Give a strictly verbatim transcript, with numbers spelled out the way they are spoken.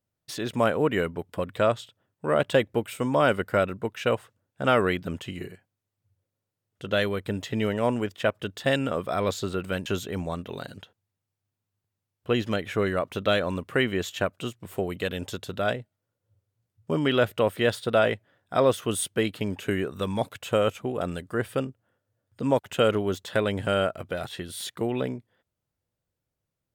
This is my audiobook podcast, where I take books from my overcrowded bookshelf and I read them to you. Today we're continuing on with Chapter ten of Alice's Adventures in Wonderland. Please make sure you're up to date on the previous chapters before we get into today. When we left off yesterday, Alice was speaking to the Mock Turtle and the Griffin. The Mock Turtle was telling her about his schooling.